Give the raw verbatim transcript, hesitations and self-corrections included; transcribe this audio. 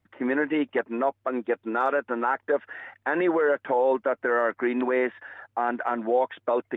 community getting up and getting at it and active anywhere at all that there are greenways and, and walks built to